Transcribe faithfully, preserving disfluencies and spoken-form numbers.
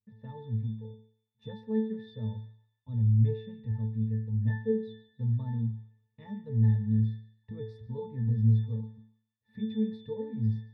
a thousand people, just like yourself, on a mission to help you get the methods, the money, and the madness to explode your business growth. Featuring stories